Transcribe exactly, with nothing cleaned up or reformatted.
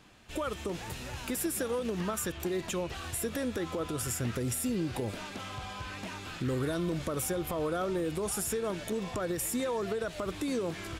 Cuarto, que se cerró en un más estrecho setenta y cuatro a sesenta y cinco. Logrando un parcial favorable de doce a cero, Ancud parecía volver al partido,